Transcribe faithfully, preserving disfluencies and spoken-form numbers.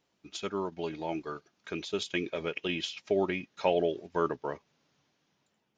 Considerably longer, consisting of at least forty caudal vertebrae.